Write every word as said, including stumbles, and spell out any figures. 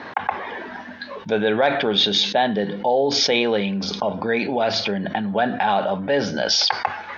The director suspended all sailings of Great Western and went out of business.